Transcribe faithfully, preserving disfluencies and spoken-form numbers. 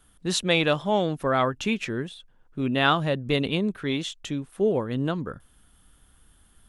This made a home for our teachers, who now had been increased to four in number.